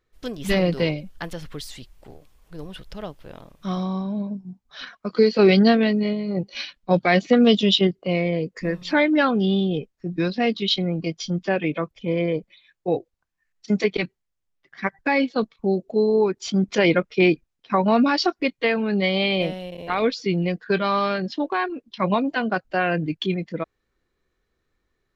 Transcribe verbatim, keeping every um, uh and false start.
분 이상도 네네. 앉아서 볼 수 있고 그게 너무 좋더라고요. 아. 아 그래서 왜냐면은 어 말씀해 주실 때 그 음. 설명이 그 묘사해 주시는 게 진짜로 이렇게 뭐 진짜 이렇게 가까이서 보고 진짜 이렇게 경험하셨기 때문에 네. 나올 수 있는 그런 소감 경험담 같다는 느낌이 들어